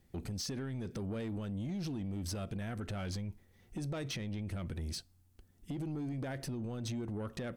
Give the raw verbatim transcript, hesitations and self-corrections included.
Well, considering that the way one usually moves up in advertising is by changing companies, even moving back to the ones you had worked at